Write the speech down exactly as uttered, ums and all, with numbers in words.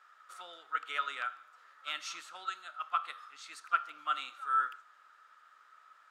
full regalia, and she's holding a bucket, and she's collecting money for